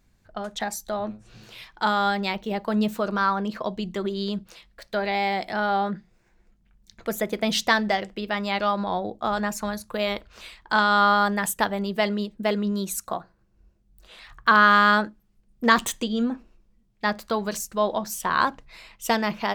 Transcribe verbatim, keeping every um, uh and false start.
o často uh, nejakých ako neformálnych obydlí, ktoré uh, v podstate ten štandard bývania Rómov uh, na Slovensku je uh, nastavený veľmi, veľmi nízko. A nad tým, nad tou vrstvou osád sa nachádza